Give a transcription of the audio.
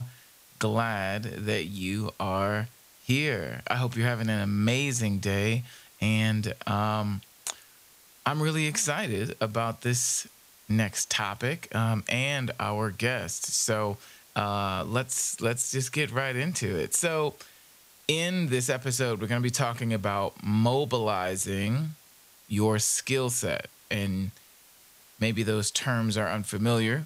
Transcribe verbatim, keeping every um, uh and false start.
glad that you are here. I hope you're having an amazing day, and um, I'm really excited about this next topic um, and our guest. So uh, let's let's just get right into it. So in this episode, we're going to be talking about mobilizing your skill set, and maybe those terms are unfamiliar.